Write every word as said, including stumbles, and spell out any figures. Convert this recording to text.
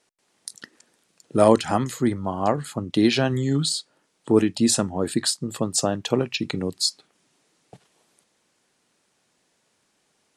Laut Humphrey Marr von Deja News wurde dies am häufigsten von Scientology genutzt.